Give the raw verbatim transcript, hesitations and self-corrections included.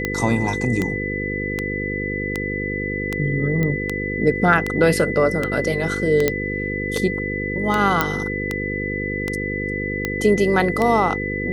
เขายังรักกันอยู่อืมลึกมากโดยส่วนตัวสำหรับเจนก็คือ คิดว่า จริง ๆ มันก็